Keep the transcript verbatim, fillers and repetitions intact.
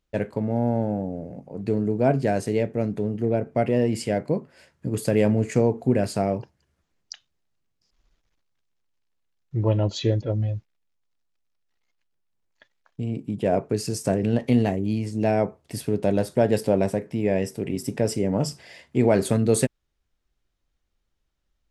como de un lugar, ya sería de pronto un lugar paradisíaco. Me gustaría mucho Curazao. Buena opción también. Y, y ya pues estar en la, en la isla, disfrutar las playas, todas las actividades turísticas y demás. Igual son dos